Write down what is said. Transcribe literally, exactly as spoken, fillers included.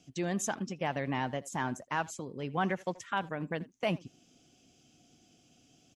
doing something together now that sounds absolutely wonderful. Todd Rundgren, thank you.